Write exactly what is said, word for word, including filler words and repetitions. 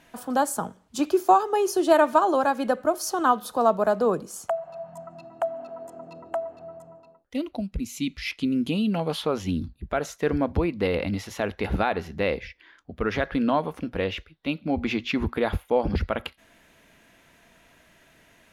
a fundação. De que forma isso gera valor à vida profissional dos colaboradores? Tendo como princípios que ninguém inova sozinho e para se ter uma boa ideia é necessário ter várias ideias, o projeto Inova Funpresp tem como objetivo criar formas para que